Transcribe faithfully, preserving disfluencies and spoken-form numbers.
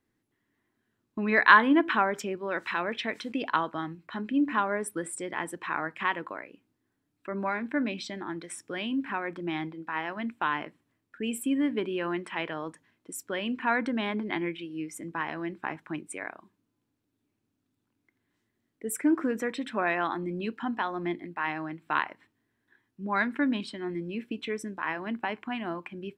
When we are adding a power table or power chart to the album, pumping power is listed as a power category. For more information on displaying power demand in BioWin five, please see the video entitled Displaying Power Demand and Energy Use in BioWin five point oh. This concludes our tutorial on the new pump element in BioWin five. More information on the new features in BioWin five point oh can be